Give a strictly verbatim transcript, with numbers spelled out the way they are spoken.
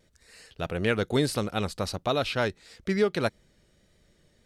La premier de Queensland, Anastasia Palaszczuk, pidió que la